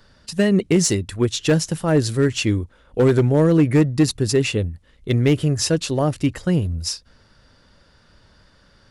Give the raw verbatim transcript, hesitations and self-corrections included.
What then is it which justifies virtue, or the morally good disposition, in making such lofty claims?